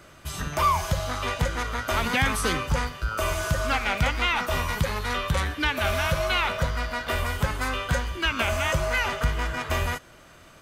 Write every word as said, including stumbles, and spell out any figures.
I'm dancing. Na na na na. Na na na na. Na na na na.